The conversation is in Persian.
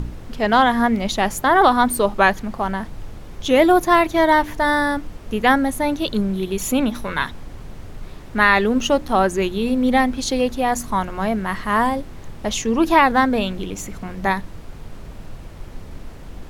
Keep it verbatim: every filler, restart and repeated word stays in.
کنار هم نشستن و با هم صحبت میکنن. جلوتر که رفتم دیدم مثل اینکه انگلیسی میخونن. معلوم شد تازگی میرن پیش یکی از خانمای محل و شروع کردن به انگلیسی خوندن.